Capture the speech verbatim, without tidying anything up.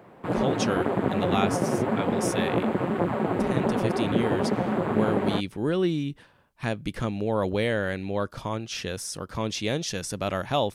culture in the last, I will say, ten to fifteen years, where we've really have become more aware and more conscious or conscientious about our health,